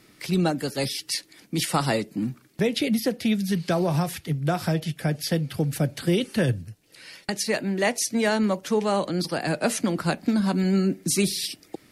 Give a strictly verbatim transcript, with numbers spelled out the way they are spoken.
klimagerecht mich verhalten. Welche Initiativen sind dauerhaft im Nachhaltigkeitszentrum vertreten? Als wir im letzten Jahr im Oktober unsere Eröffnung hatten, haben sich